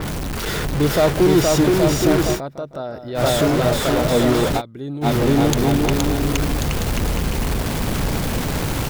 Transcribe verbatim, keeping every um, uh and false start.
Befakul sif katata ya sura oyo ablinu ablinu